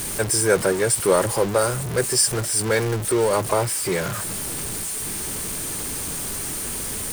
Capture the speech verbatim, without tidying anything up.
με τις διαταγές του άρχοντα, με τη συνηθισμένη του απάθεια.